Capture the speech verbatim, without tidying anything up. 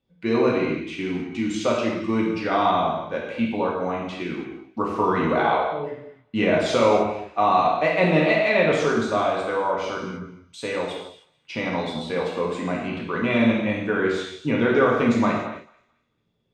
ability to do such a good job that people are going to refer you out. Yeah, so, uh, a and then and at a certain size, there are certain sales channels and sales folks you might need to bring in and and various you know, there there are things you might